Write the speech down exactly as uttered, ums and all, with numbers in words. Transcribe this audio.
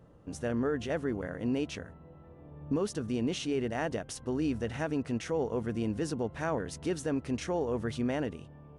that emerge everywhere in nature. Most of the initiated adepts believe that having control over the invisible powers gives them control over humanity.